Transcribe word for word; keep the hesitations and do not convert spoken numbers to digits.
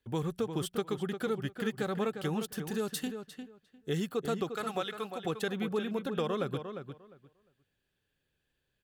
ମୋର ତ ପୁସ୍ତକଗୁଡ଼ିକର ବିକ୍ରି କାରବାର କେଉଁ ସ୍ଥିତିରେ ଅଛି, ଏହି କଥା ଦୋକାନ ମାଲିକଙ୍କୁ ପଚାରିବି ବୋଲି ମୋତେ ଡର ଲାଗୁଛି।